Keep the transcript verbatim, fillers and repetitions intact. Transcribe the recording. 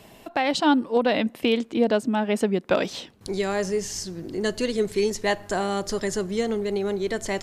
Vorbeischauen oder empfehlt ihr, dass man reserviert bei euch? Ja, es ist natürlich empfehlenswert äh, zu reservieren und wir nehmen jederzeit